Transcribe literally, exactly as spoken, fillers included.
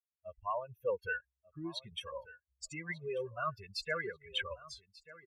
A pollen filter. Cruise control. Steering wheel mounted stereo controls.